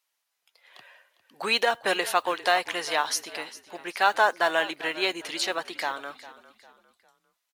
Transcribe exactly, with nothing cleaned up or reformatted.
Guida per le facoltà ecclesiastiche, pubblicata dalla Libreria Editrice Vaticana.